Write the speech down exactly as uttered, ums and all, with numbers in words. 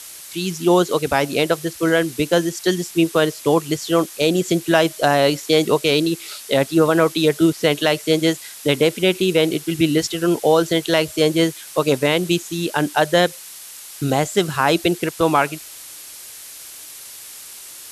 three zeros. Okay, by the end of this bull run, because it's still this meme coin is not listed on any centralized uh, exchange. Okay, any uh, tier one or tier two centralized exchanges. Then definitely when it will be listed on all centralized exchanges. Okay, when we see another massive hype in crypto market